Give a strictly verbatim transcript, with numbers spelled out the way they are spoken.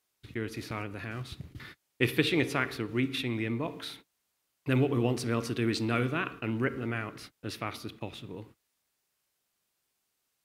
security side of the house. If phishing attacks are reaching the inbox, then what we want to be able to do is know that and rip them out as fast as possible.